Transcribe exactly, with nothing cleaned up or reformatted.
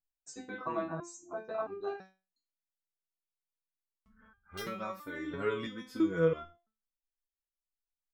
comments heute Abend live. Hallo Raphael, hallo liebe Zuhörer.